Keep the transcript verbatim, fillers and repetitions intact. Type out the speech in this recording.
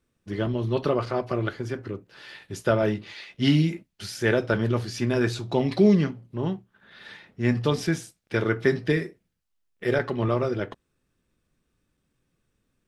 digamos, no trabajaba para la agencia, pero estaba ahí. Y pues era también la oficina de su concuño, ¿no? Y entonces, de repente, era como la hora de la